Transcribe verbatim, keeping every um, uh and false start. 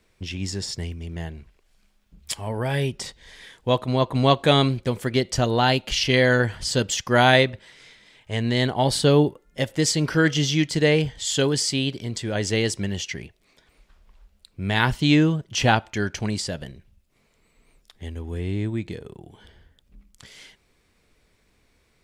In Jesus' name, amen. All right. Welcome, welcome, welcome. Don't forget to like, share, subscribe. And then also, if this encourages you today, sow a seed into Isaiah's ministry. Matthew chapter twenty-seven. And away we go.